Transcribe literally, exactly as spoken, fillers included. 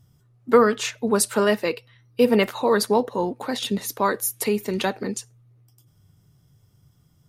Birch was prolific, even if Horace Walpole questioned his part's taste and judgment.